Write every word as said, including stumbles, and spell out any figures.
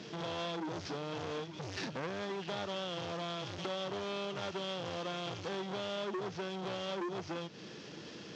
حسین ای قرارم دار و ندارم ای وای حسین وای حسین